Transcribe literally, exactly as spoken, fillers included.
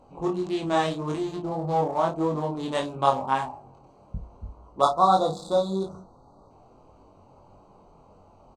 كل ما يريده الرجل من المرأة. وقال الشيخ